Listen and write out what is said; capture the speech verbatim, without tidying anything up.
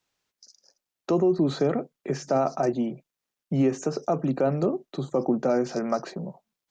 Todo tu ser está allí y estás aplicando tus facultades al máximo.